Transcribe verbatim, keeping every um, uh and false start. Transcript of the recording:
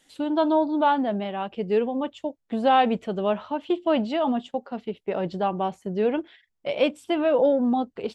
Suyunda ne olduğunu ben de merak ediyorum ama çok güzel bir tadı var. Hafif acı ama çok hafif bir acıdan bahsediyorum. E, Etli ve o mak